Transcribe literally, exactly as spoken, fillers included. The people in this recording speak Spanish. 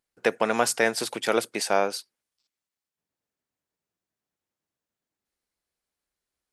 Te pone más tenso escuchar las pisadas.